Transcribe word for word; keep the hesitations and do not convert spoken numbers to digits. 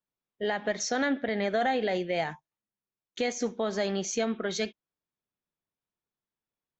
La persona emprenedora i la idea: què suposa iniciar un projecte.